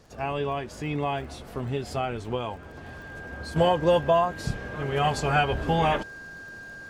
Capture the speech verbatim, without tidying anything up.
Tally lights, scene lights from his side as well. Small glove box, and we also have a pull-out